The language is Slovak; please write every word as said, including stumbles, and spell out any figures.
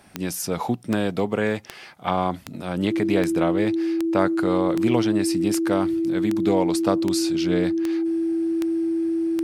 dnes chutné, dobré a niekedy aj zdravé, tak vyloženie si dneska vybudovalo status, že